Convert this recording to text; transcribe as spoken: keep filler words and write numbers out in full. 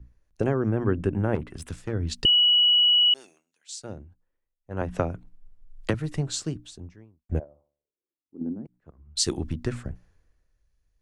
Then I remembered that night is the fairies' day, moon, their sun, and I thought, everything sleeps and dreams. Now, when the night comes, it will be different.